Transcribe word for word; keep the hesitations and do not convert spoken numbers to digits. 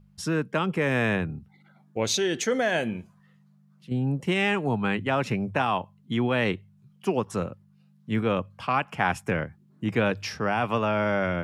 是 Duncan， 我是 Truman。今天我们邀请到一位作者，一个 podcaster， 一个 traveler，